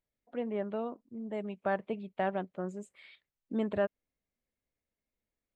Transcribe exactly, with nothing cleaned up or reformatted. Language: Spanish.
aprendiendo de mi parte guitarra, entonces mientras